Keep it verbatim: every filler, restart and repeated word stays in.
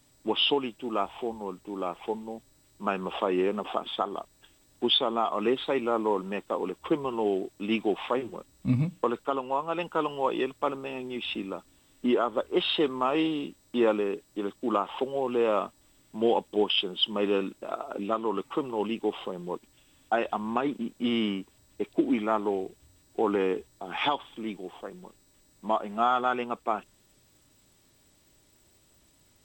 ua soli tulafono o le tulafono mai mafai ana fa'asala usala o le sailalo o le mea ka o le criminal legal framework o le kalagoaga le kalagoa ia le palemega New Zealand i ava ese mai ia le ia le kulafogo lea more abortions mai le lalo le criminal legal framework ai a mai i e ku'i lalo o le uh, health legal framework ma e ngā la le ngā pā